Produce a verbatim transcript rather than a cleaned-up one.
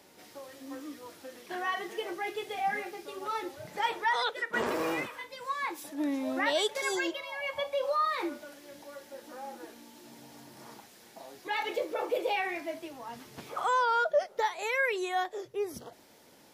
The rabbit's gonna break into Area fifty-one. Guys, rabbit's gonna break into Area fifty-one. Snakey. Rabbit's gonna break into Area fifty-one. Rabbit just broke into Area fifty-one. Oh, the area is